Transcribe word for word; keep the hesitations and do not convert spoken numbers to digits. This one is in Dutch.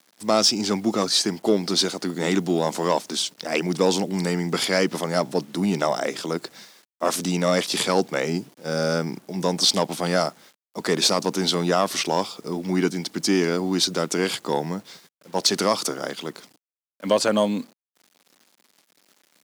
informatie in zo'n boekhoudsysteem komt, dan zegt natuurlijk een heleboel aan vooraf. Dus ja, je moet wel zo'n onderneming begrijpen van ja, wat doe je nou eigenlijk? Waar verdien je nou echt je geld mee? Um, om dan te snappen van ja, oké, okay, er staat wat in zo'n jaarverslag. Uh, hoe moet je dat interpreteren? Hoe is het daar terechtgekomen? Wat zit erachter eigenlijk? En wat zijn dan